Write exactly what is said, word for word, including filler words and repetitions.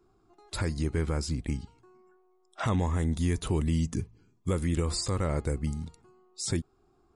طیب وزیری. هماهنگی تولید و ویراستار ادبی